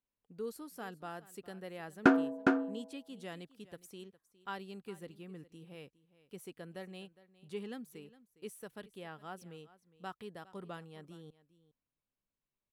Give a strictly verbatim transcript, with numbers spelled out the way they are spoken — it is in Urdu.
دو سو سال بعد سکندر اعظم کے نیچے کی جانب کی تفصیل آرین کے ذریعے ملتی ہے کہ سکندر نے جہلم سے اس سفر کے آغاز میں باقیدہ قربانیاں دیں۔